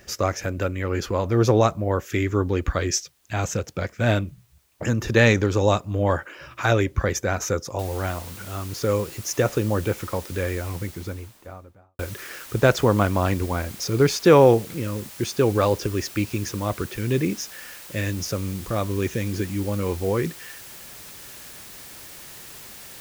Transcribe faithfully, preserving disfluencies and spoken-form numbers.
stocks hadn't done nearly as well. There was a lot more favorably priced assets back then. And today there's a lot more highly priced assets all around. Um, so it's definitely more difficult today. I don't think there's any doubt about it, but that's where my mind went. So there's still, you know, there's still relatively speaking some opportunities and some probably things that you want to avoid.